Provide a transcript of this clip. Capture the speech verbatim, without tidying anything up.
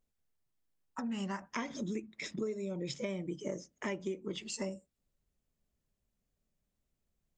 I mean, I, I completely understand because I get what you're saying.